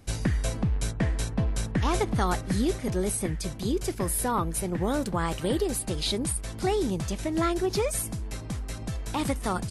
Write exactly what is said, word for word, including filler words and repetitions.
Ever thought you could listen to beautiful songs in worldwide radio stations playing in different languages? Ever thought